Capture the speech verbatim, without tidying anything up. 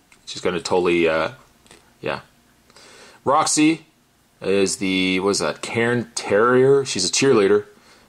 She's going to totally, uh, yeah. Roxy is the, what is that, Cairn Terrier. She's a cheerleader.